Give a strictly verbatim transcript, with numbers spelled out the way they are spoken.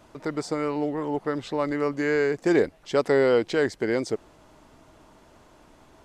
Trebuie să lucrăm și la nivel de teren. Și iată ce experiență.